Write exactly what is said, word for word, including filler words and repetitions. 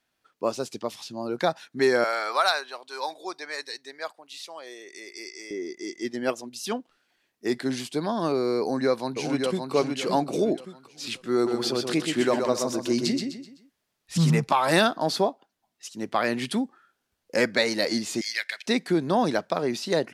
Bon, ça, c'était pas forcément le cas, mais euh, voilà, genre de, en gros, des, me- des meilleures conditions et, et, et, et, et des meilleures ambitions, et que justement, euh, on lui a vendu on le truc comme, tu, en gros, si je peux grossir le trait, tu es le remplaçant de K D, ce qui mmh. n'est pas rien en soi, ce qui n'est pas rien du tout, et ben il a, il, il a capté que non, il n'a pas réussi à être